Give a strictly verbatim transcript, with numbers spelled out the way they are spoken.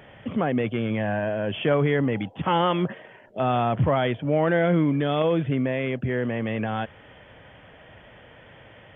Somebody making a show here, maybe Tom uh, Price Warner. Who knows? He may appear, may, may not.